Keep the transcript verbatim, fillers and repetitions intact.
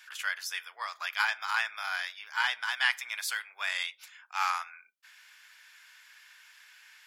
to try to save the world. Like I'm, I'm, uh, you, I'm, I'm acting in a certain way. Um,